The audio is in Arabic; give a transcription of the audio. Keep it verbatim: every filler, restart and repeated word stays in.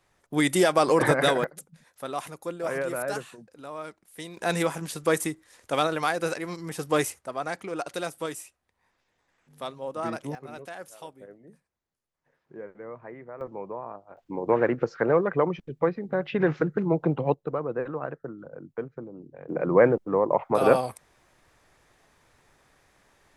ويضيع بقى الاوردر دوت. فلو احنا كل واحد ايوه انا عارف. يفتح اللي هو فين انهي واحد مش سبايسي، طب انا اللي معايا ده تقريبا مش سبايسي، طب انا اكله لا طلع سبايسي. فالموضوع انا بيتوه في يعني انا النص تعب فعلا، صحابي. فاهمني؟ يعني هو حقيقي فعلا الموضوع الموضوع غريب. بس خليني اقول لك، لو مش سبايسي انت هتشيل الفلفل، ممكن تحط بقى بداله، عارف ال- الفلفل ال- الالوان اللي هو الاحمر ده. اه